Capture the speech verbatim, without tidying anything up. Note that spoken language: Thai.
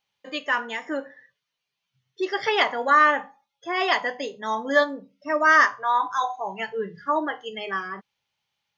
พฤติกรรมเนี้ยคือพี่ก็แค่อยากจะว่าแค่อยากจะติน้องเรื่องแค่ว่าน้องเอาของอย่างอื่นเข้ามากินในร้าน